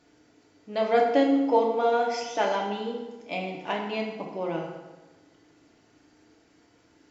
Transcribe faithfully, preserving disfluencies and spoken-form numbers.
Navratan Korma Salami and Onion Pakora